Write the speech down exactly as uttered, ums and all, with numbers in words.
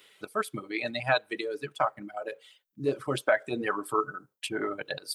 the first movie, and they had videos, they were talking about it. Of course, back then they referred to it as